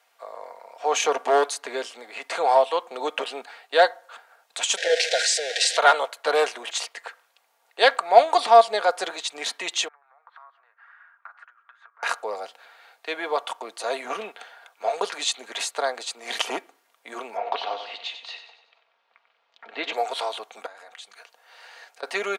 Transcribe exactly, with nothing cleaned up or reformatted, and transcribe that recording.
хуушур бууз тэгэл нэг хитгэн хоолууд нөгөөдөл нь яг зочид худалдаа гэсэн ресторанууд дээр л үйлчилдэг. Яг Монгол хоолны газар гэж нэртэй чи Монгол хоолны газар юудаас байхгүй байгаа л. Тэгээ би бодохгүй за ер нь Монгол гэж нэг ресторан гэж нэрлээд ер нь Монгол хоол хийж ийцээ. Мэдээж Монгол хоолууд нь байгаа юм чинь гэл. За тэр үед